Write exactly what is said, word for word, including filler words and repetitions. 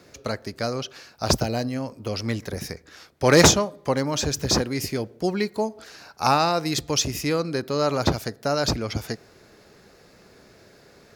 practicados hasta el año dos mil trece. Por eso ponemos este servicio público a disposición de todas las afectadas y los afectados